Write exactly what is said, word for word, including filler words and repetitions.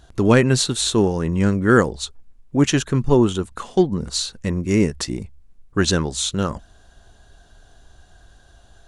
the whiteness of soul in young girls, which is composed of coldness and gaiety, resembles snow.